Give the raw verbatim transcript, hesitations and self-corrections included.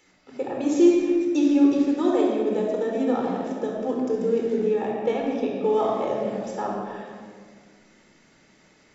okay I mean since if you if you know that you will definitely not have the mood to do it today right then we can go out and have some